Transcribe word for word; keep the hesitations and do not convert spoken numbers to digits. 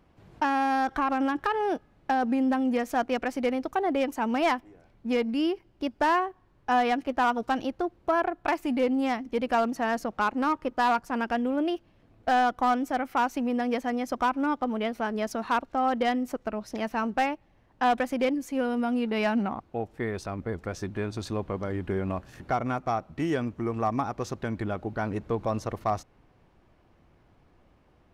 Uh, karena kan uh, bintang jasa tiap presiden itu kan ada yang sama ya. Iya. Jadi kita uh, yang kita lakukan itu per presidennya. Jadi kalau misalnya Soekarno, kita laksanakan dulu nih uh, konservasi bintang jasanya Soekarno, kemudian selanjutnya Soeharto, dan seterusnya sampai uh, Presiden Susilo Bambang Yudhoyono. Oke, sampai Presiden Susilo Bambang Yudhoyono. Karena tadi yang belum lama atau sedang dilakukan itu konservasi